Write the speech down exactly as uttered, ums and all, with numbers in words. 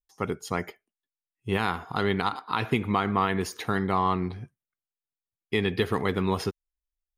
but it's like, yeah, I mean, I, I think my mind is turned on in a different way than Melissa's.